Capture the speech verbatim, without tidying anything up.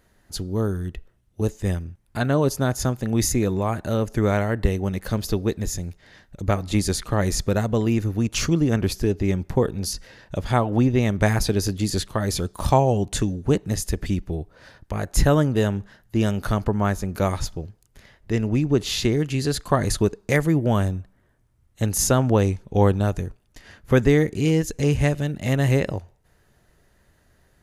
word with them. I know it's not something we see a lot of throughout our day when it comes to witnessing about Jesus Christ, but I believe if we truly understood the importance of how we, the ambassadors of Jesus Christ, are called to witness to people by telling them the uncompromising gospel, then we would share Jesus Christ with everyone in some way or another. For there is a heaven and a hell.